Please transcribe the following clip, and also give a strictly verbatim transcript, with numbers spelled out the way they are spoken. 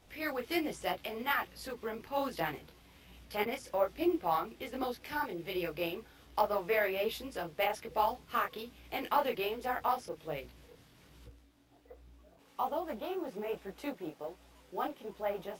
appear within the set and not superimposed on it. Tennis or ping pong is the most common video game, although variations of basketball, hockey, and other games are also played. Although the game was made for two people, one can play just